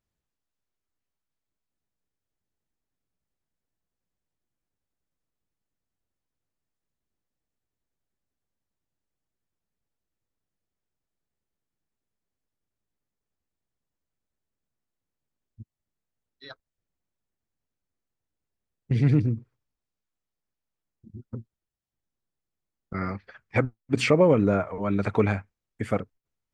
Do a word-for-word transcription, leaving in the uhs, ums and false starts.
آه. تحب تشربها ولا ولا تاكلها؟ في فرق.